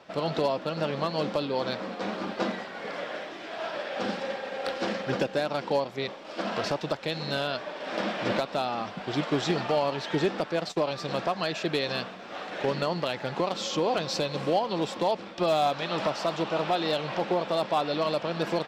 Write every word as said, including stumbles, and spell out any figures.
pronto a prendere in mano il pallone, mette a terra Corvi, passato da Ken, giocata così così un po' rischiosetta per Sorensen, ma ma esce bene con Ondrejka, ancora Sorensen, buono lo stop, meno il passaggio per Valeri, un po' corta la palla, allora la prende Fortini.